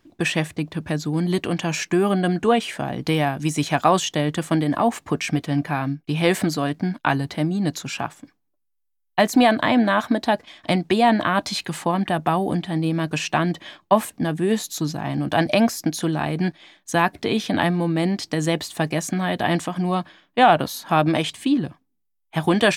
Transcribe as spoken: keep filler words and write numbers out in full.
beschäftigte Person litt unter störendem Durchfall, der, wie sich herausstellte, von den Aufputschmitteln kam, die helfen sollten, alle Termine zu schaffen. Als mir an einem Nachmittag ein bärenartig geformter Bauunternehmer gestand, oft nervös zu sein und an Ängsten zu leiden, sagte ich in einem Moment der Selbstvergessenheit einfach nur, ja, das haben echt viele. Herunter